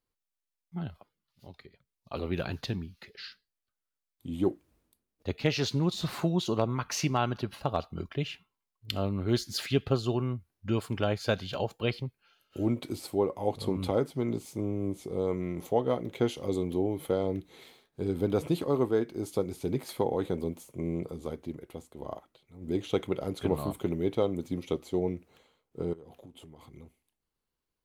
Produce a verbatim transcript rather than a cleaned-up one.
Naja, okay. Also wieder ein Termin-Cache. Jo. Der Cache ist nur zu Fuß oder maximal mit dem Fahrrad möglich. Ähm, höchstens vier Personen dürfen gleichzeitig aufbrechen. Und ist wohl auch zum ähm, Teil zumindest ähm, Vorgarten-Cache. Also insofern, äh, wenn das nicht eure Welt ist, dann ist der nichts für euch. Ansonsten äh, seid dem etwas gewagt. Eine Wegstrecke mit eins Komma fünf genau. Kilometern, mit sieben Stationen, äh, auch gut zu machen. Ne?